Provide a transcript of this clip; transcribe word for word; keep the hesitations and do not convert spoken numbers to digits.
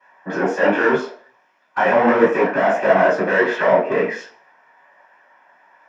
and centers, I don't really think Pascal has a very strong case.